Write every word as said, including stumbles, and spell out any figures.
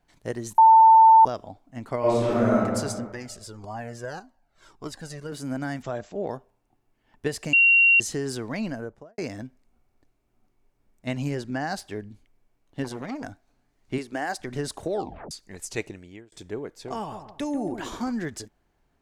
that is level and Carl's on a consistent basis. And why is that? Well, it's because he lives in the nine five four. Biscayne is his arena to play in, and he has mastered his arena. He's mastered his chords. And it's taken him years to do it, too. Oh, dude, hundreds of